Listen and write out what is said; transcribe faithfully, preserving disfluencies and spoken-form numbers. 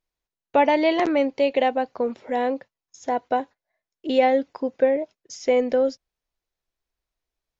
Paralelamente graba con Frank Zappa y Al Kooper sendos discos.